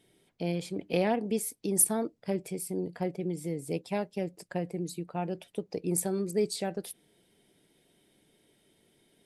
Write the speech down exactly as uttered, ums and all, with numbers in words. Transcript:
E, şimdi eğer biz insan kalitesini, kalitemizi, zeka kal- kalitemizi yukarıda tutup da insanımızı da içeride